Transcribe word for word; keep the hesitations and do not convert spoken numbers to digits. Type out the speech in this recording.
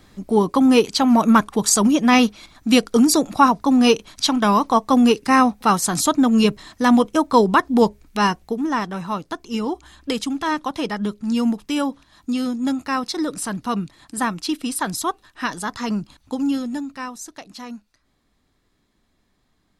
của công nghệ trong mọi mặt cuộc sống hiện nay, việc ứng dụng khoa học công nghệ, trong đó có công nghệ cao vào sản xuất nông nghiệp là một yêu cầu bắt buộc và cũng là đòi hỏi tất yếu để chúng ta có thể đạt được nhiều mục tiêu như nâng cao chất lượng sản phẩm, giảm chi phí sản xuất, hạ giá thành cũng như nâng cao sức cạnh tranh.